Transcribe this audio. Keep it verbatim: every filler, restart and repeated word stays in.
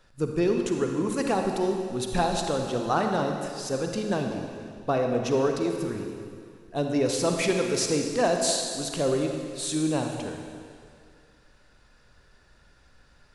The bill to remove the capital was passed on July ninth, seventeen ninety, by a majority of three, and the assumption of the state debts was carried soon after.